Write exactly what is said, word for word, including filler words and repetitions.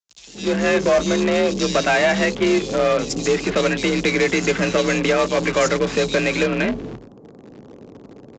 जो है गवर्नमेंट ने जो बताया है कि देश की sovereignty, integrity, defence of India और पब्लिक ऑर्डर को सेव करने के लिए उन्होंने